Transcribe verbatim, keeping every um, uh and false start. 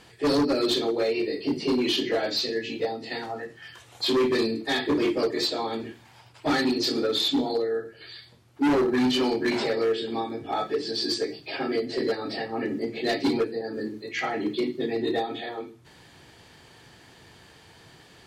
fill those in a way that continues to drive synergy downtown. And so we've been actively focused on finding some of those smaller, more regional retailers and mom and pop businesses that can come into downtown and, and connecting with them and, and trying to get them into downtown.